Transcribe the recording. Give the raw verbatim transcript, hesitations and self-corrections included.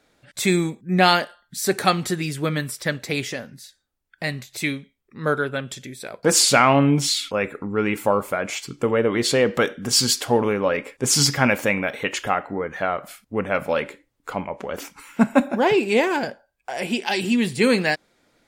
to not succumb to these women's temptations and to murder them to do so. This sounds like really far-fetched the way that we say it, but this is totally like, this is the kind of thing that Hitchcock would have, would have like come up with. Right, yeah. Uh, he uh, he was doing that.